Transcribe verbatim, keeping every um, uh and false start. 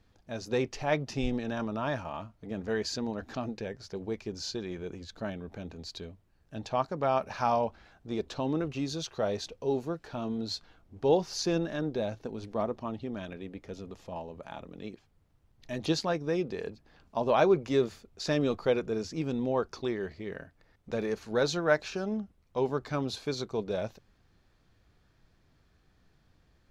as they tag team in Ammonihah, again, very similar context, a wicked city that he's crying repentance to, and talk about how the atonement of Jesus Christ overcomes both sin and death that was brought upon humanity because of the fall of Adam and Eve. And just like they did, although I would give Samuel credit that is even more clear here, that if resurrection overcomes physical death,